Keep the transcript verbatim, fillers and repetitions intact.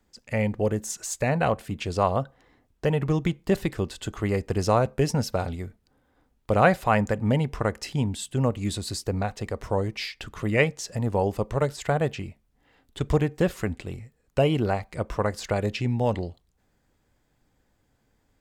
and what its standout features are, then it will be difficult to create the desired business value. But I find that many product teams do not use a systematic approach to create and evolve a product strategy. To put it differently, they lack a product strategy model.